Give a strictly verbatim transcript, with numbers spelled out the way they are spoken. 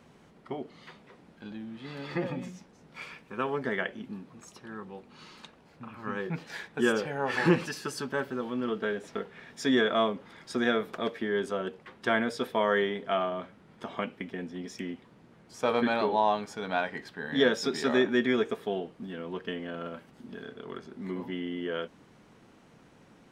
Cool. Illusions. Yeah, that one guy got eaten. It's terrible. Alright. That's yeah. terrible. I just feel so bad for that one little dinosaur. So yeah, um, so they have up here is a Dino Safari, uh, The Hunt Begins, and you can see seven minute cool. long cinematic experience. Yeah, so, so they, they do like the full, you know, looking, uh, yeah, what is it, movie, uh,